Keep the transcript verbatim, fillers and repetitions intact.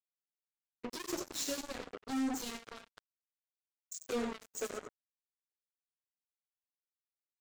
Какие впечатления Индия как столица